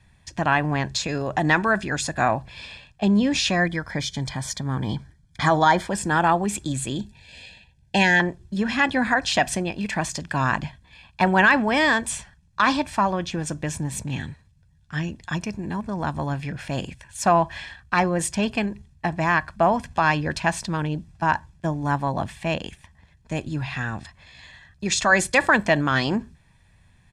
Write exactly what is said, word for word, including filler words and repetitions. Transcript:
that I went to a number of years ago, and you shared your Christian testimony, how life was not always easy, and you had your hardships, and yet you trusted God. And when I went, I had followed you as a businessman. I, I didn't know the level of your faith. So I was taken aback both by your testimony, but the level of faith that you have. Your story is different than mine.